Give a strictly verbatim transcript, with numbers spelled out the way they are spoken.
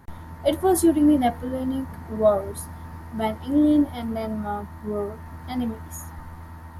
It was during the Napoleonic Wars, when England and Denmark were enemies.